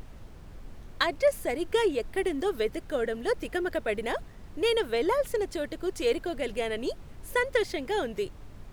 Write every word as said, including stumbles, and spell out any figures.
Address సరిగ్గా ఎక్కడుందో వెతుక్కోవడంలో తికమక పడినా, నేను వెళ్ళాల్సిన చోటుకు చేరుకోగలిగానని సంతోషంగా ఉంది.